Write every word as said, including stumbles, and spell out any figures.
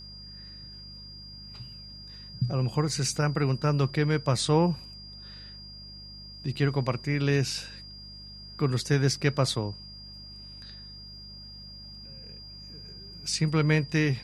A lo mejor se están preguntando qué me pasó y quiero compartirles con ustedes qué pasó. Simplemente